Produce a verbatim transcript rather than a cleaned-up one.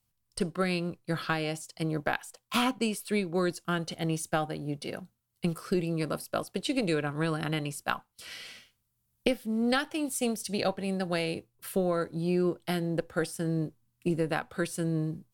to bring your highest and your best. Add these three words onto any spell that you do, including your love spells, but you can do it on really on any spell. If nothing seems to be opening the way for you and the person, either that person